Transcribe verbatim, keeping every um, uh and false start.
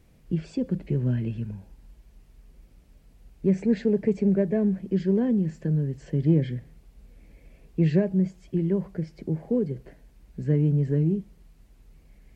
и все подпевали ему. Я слышала, к этим годам и желание становится реже, и жадность, и легкость уходят, зови не зови.